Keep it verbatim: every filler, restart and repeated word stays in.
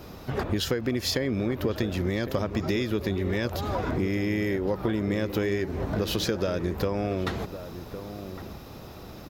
Isso vai beneficiar muito o atendimento, a rapidez do atendimento e o acolhimento aí da sociedade. Então,